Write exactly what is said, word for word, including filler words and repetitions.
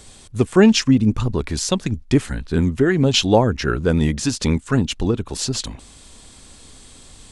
The French reading public is something different and very much larger than the existing French political system.